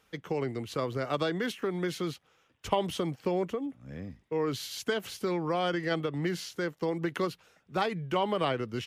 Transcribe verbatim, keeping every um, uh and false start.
they're calling themselves now. Are they Mister and Missus Thompson Thornton? Yeah. Or is Steph still riding under Miss Steph Thornton? Because they dominated the